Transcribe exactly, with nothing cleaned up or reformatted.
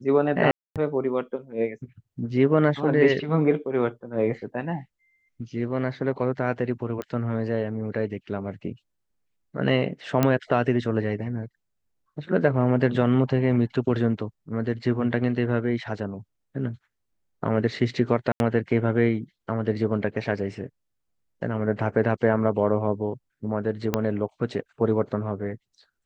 জীবনের হ্যাঁ, ধারাবাহিক পরিবর্তন হয়ে গেছে। জীবন আমার আসলে দৃষ্টিভঙ্গির পরিবর্তন হয়ে গেছে, তাই না? জীবন আসলে কত তাড়াতাড়ি পরিবর্তন হয়ে যায় আমি ওটাই দেখলাম আর কি। মানে সময় এত তাড়াতাড়ি চলে যায়, তাই না? আসলে দেখো, আমাদের জন্ম থেকে মৃত্যু পর্যন্ত আমাদের জীবনটা কিন্তু এভাবেই সাজানো, তাই না? আমাদের সৃষ্টিকর্তা আমাদেরকে এভাবেই আমাদের জীবনটাকে সাজাইছে, তাই না? আমাদের ধাপে ধাপে আমরা বড় হব, আমাদের জীবনের লক্ষ্য চে- পরিবর্তন হবে,